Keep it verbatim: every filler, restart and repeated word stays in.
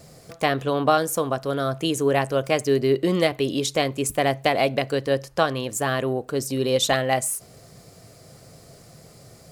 A templomban szombaton a tíz órától kezdődő ünnepi istentisztelettel egybekötött tanévzáró közgyűlésen lesz.